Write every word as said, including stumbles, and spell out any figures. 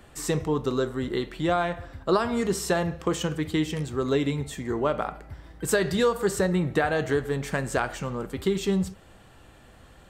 Simple Delivery A P I, allowing you to send push notifications relating to your web app. It's ideal for sending data-driven transactional notifications.